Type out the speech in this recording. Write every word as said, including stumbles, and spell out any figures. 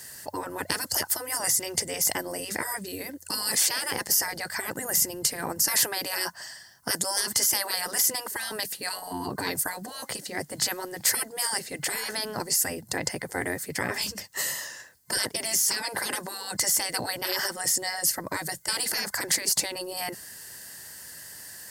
on whatever platform you're listening to this and leave a review, or share the episode you're currently listening to on social media. I'd love to see where you're listening from, if you're going for a walk, if you're at the gym on the treadmill, if you're driving. Obviously, don't take a photo if you're driving. But it is so incredible to see that we now have listeners from over thirty-five countries tuning in.